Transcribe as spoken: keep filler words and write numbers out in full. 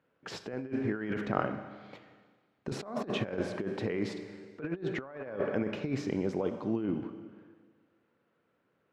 extended period of time. The sausage has good taste, but it is dried out and the casing is like glue.